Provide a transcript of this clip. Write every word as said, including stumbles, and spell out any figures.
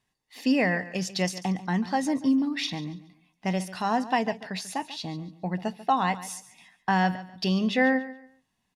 Fear is just an unpleasant emotion that is caused by the perception or the thoughts of danger,